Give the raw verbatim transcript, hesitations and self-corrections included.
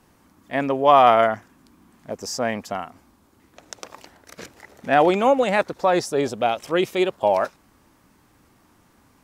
and the wire at the same time. Now we normally have to place these about three feet apart.